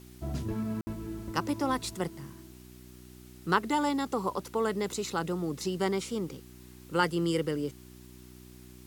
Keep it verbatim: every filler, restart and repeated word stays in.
Kapitola čtvrtá. Magdaléna toho odpoledne přišla domů dříve než jindy. Vladimír byl ještě